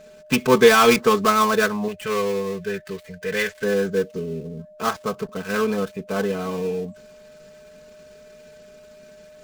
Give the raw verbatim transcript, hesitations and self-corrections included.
tipos de hábitos van a variar mucho de tus intereses, de tu hasta tu carrera universitaria o